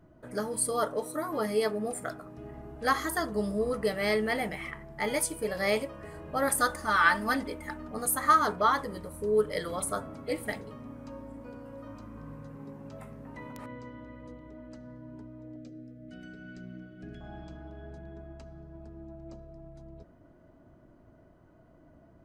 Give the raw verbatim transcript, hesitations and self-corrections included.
له صور أخرى وهي بمفردها. لاحظ الجمهور جمال ملامحها التي في الغالب ورثتها عن والدتها، ونصحها البعض بدخول الوسط الفني.